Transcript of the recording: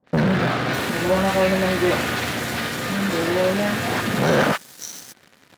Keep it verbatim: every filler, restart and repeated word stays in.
Dalawa na kayo naman dyan. Dalawa na.